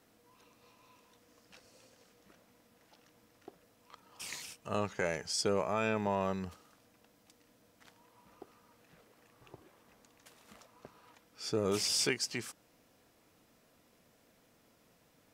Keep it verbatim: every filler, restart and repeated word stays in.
Okay, so I am on... So this is sixty...